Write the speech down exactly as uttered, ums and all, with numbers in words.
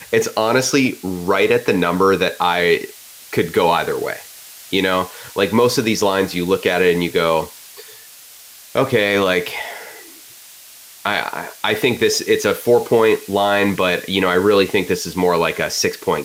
it's honestly right at the number that I could go either way. You know, like most of these lines, you look at it and you go, okay, like I I think this, it's a four point line, but you know, I really think this is more like a six point